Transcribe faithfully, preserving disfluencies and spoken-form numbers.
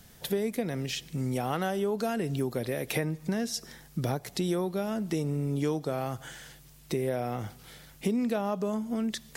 Wege, nämlich Jnana Yoga, den Yoga der Erkenntnis, Bhakti Yoga, den Yoga der Hingabe und